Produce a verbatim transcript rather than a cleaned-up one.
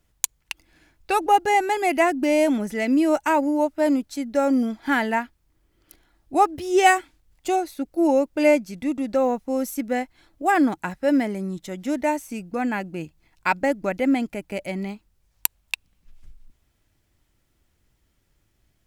Togbɔ be meme ɖagbee moslemiwo awu woƒe ŋutidɔnu hã la, wobia tso sukuwo kple dziɖuɖu dɔwɔƒewo si be woanɔ aƒe me le nyitsɔdzoɖa si gbɔna gbe abe gbɔɖemeŋkeke ene.